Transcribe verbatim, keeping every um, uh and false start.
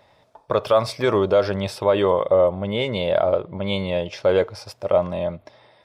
протранслирую даже не свое мнение, а мнение человека со стороны